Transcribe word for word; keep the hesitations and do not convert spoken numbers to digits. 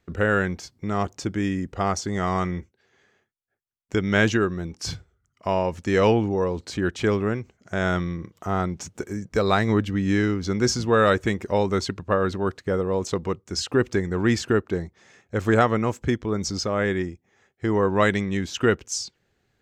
a parent not to be passing on the measurement of the old world to your children, um, and the, the language we use. And this is where I think all the superpowers work together also, but the scripting, the re-scripting. If we have enough people in society who are writing new scripts